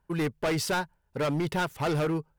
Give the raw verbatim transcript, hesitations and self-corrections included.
उले पैसा र मिठा फलहरू